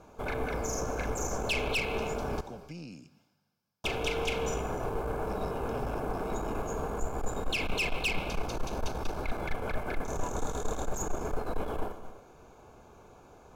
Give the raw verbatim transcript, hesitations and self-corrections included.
Copiii